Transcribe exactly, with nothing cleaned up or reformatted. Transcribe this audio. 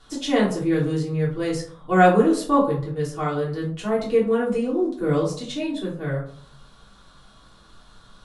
There's a chance of your losing your place, or I would have spoken to Miss Harland and tried to get one of the old girls to change with her.